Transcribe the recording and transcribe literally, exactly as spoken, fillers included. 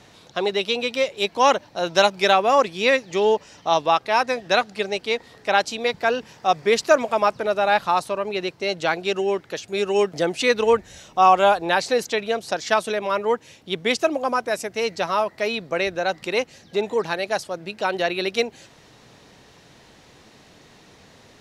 हम ये देखेंगे कि एक और दरख्त गिरा हुआ है और ये जो वाक़यात हैं दरख्त गिरने के कराची में कल बेशतर मुकामात पर नज़र आए। ख़ास तौर पर हम ये देखते हैं Jahangir road, Kashmir road, Jamshed road और नेशनल स्टेडियम, सरशाह सुलेमान रोड, ये बेशतर मुकामात ऐसे थे जहाँ कई बड़े दरख्त गिरे जिनको उठाने का इस वक्त भी काम जारी है। लेकिन